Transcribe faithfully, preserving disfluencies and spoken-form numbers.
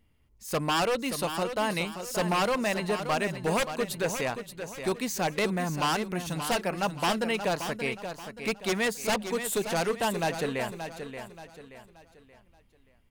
ਸਮਾਰੋਹ ਦੀ ਸਫਲਤਾ ਨੇ ਸਮਾਰੋਹ ਮੈਨੇਜਰ ਬਾਰੇ ਬਹੁਤ ਕੁਝ ਦੱਸਿਆ ਕਿਉਂਕਿ ਸਾਡੇ ਮਹਿਮਾਨ ਪ੍ਰਸ਼ੰਸਾ ਕਰਨਾ ਬੰਦ ਨਹੀਂ ਕਰ ਸਕੇ ਕਿ ਕਿਵੇਂ ਸਭ ਕੁਝ ਸੁਚਾਰੂ ਢੰਗ ਨਾਲ ਚੱਲਿਆ।